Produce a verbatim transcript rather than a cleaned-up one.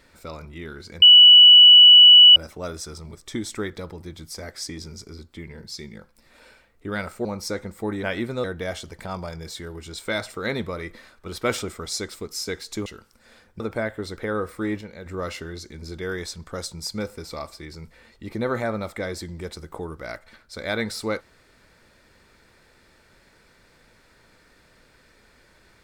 N F L in years and athleticism with two straight double-digit sack seasons as a junior and senior. He ran a four one second forty. Now, even though their dash at the combine this year, which is fast for anybody, but especially for a six foot six two. Now the Packers are a pair of free agent edge rushers in Za'Darius and Preston Smith this offseason. You can never have enough guys who can get to the quarterback. So adding Sweat